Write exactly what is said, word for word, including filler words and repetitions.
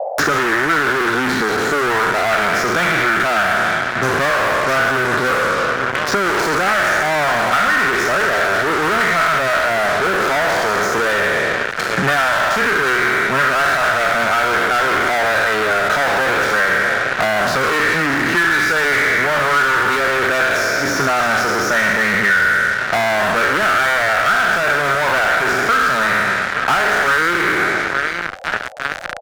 So you're really, really useful for the audience. So thank you for your time. No problem. Glad to be able to do it. So, so guys, um, I'm ready to get started. We're, we're going to talk about uh, real call sports today. Now, typically, whenever I talk about them, I would, I would call it a uh, call debit spread. Um, so if you hear me say one word over the other, that's synonymous with the same thing here. Um, but yeah, I, uh, I'm excited to learn more about it because personally, I played